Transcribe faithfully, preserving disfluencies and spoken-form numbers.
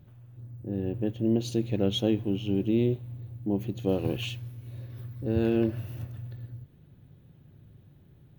بتونیم مثل کلاس های حضوری مفید واقع بشیم.